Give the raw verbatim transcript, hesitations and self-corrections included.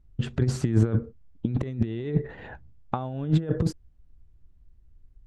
A gente precisa entender aonde é possível